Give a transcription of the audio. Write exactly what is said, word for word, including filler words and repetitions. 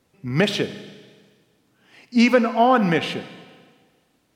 mission. Even on mission.